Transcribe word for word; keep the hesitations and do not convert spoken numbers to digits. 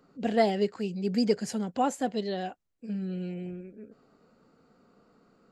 Breve quindi, video che sono apposta per, mhmm